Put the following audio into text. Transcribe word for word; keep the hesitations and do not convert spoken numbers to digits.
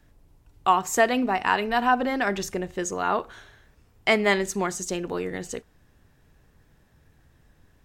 offsetting by adding that habit in are just going to fizzle out, and then it's more sustainable. You're going to stick.